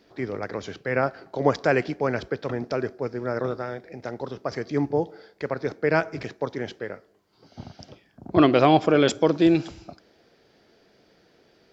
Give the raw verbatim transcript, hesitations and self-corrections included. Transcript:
la que nos espera, cómo está el equipo en aspecto mental después de una derrota tan, en tan corto espacio de tiempo, qué partido espera y qué Sporting espera. Bueno, empezamos por el Sporting.